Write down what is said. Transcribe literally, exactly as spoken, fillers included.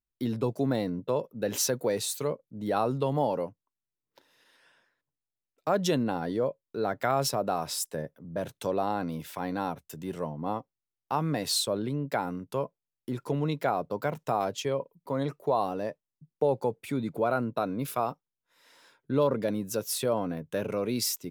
il documento del sequestro di Aldo Moro. A gennaio la casa d'aste Bertolani Fine Art di Roma ha messo all'incanto il comunicato cartaceo con il quale, poco più di quaranta anni fa, l'organizzazione terroristica